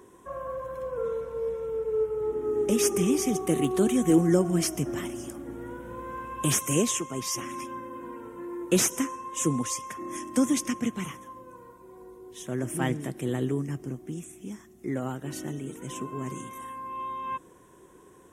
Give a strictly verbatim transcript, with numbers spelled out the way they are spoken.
Este es el territorio de un lobo estepario. Este es su paisaje. Esta, su música. Todo está preparado. Solo falta que la luna propicia lo haga salir de su guarida.